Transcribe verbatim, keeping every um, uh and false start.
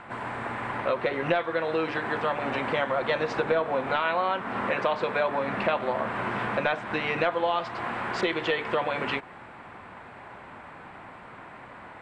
Okay, you're never going to lose your, your thermal imaging camera. Again, this is available in nylon, and it's also available in Kevlar. And that's the never lost Save a Jake thermal imaging.